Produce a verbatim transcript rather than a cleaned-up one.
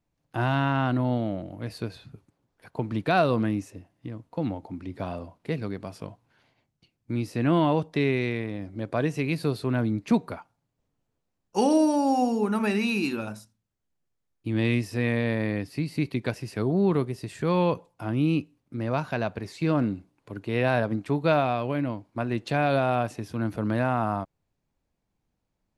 Ah, no, eso es, es complicado, me dice. Digo, ¿cómo complicado? ¿Qué es lo que pasó? Me dice, no, a vos te... Me parece que eso es una vinchuca. ¡Uh! No me digas. Y me dice, sí, sí, estoy casi seguro, qué sé yo. A mí me baja la presión, porque era la vinchuca, bueno, mal de Chagas, es una enfermedad